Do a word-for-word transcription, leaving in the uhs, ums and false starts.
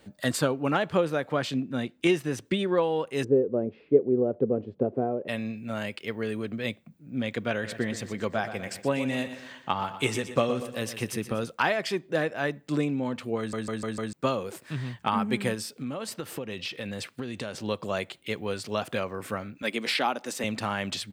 And so when I pose that question, like, is this B-roll? Is it like, shit, we left a bunch of stuff out? And like, it really would make make a better experience if we go back and explain it. Uh, is it both, as Kitsy posed? I actually, I, I lean more towards, towards, towards both mm-hmm. Uh, mm-hmm. because most of the footage in this really does look like it was left over from, like it was shot at the same time, just